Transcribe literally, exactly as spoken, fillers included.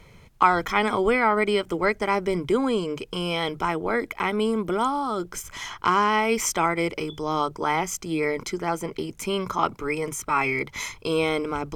are kind of aware already of the work that I've been doing. And by work, I mean blogs. I started a blog last year in two thousand eighteen called Bree Inspired. And my